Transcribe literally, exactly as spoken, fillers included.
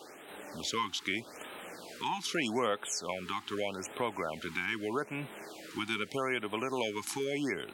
Mussorgsky. All three works on Doctor Warner's program today were written within a period of a little over four years.